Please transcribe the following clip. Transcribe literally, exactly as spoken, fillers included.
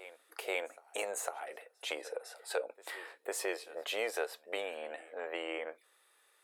came inside Jesus. So this is Jesus being the